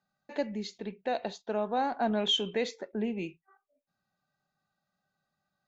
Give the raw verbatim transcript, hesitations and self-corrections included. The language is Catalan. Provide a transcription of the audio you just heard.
Aquest districte es troba en el sud-est libi.